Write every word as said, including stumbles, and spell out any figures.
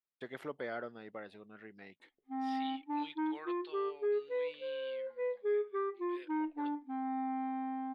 Sé que flopearon ahí, parece, con el remake. Sí, muy corto, muy... eh, awkward.